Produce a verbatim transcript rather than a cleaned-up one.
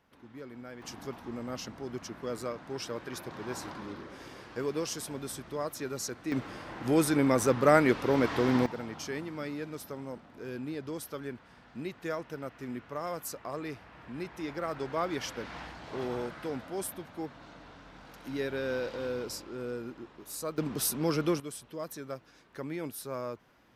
Bijelin, najveću tvrtku na našem području koja zapošljava tristo pedeset ljudi. Evo, došli smo do situacije da se tim vozilima zabranio promet ovim ograničenjima i jednostavno e, nije dostavljen niti alternativni pravac, ali niti je grad obaviješten o tom postupku, jer e, e, sad može doći do situacije da kamion sa